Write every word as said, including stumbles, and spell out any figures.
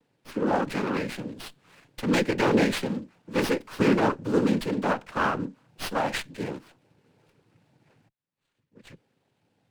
For more donations. To make a donation, visit clearupbloomington dot com slash give.